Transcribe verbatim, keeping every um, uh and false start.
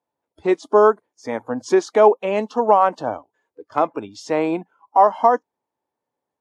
Pittsburgh, San Francisco, and Toronto. The company saying, "Our heart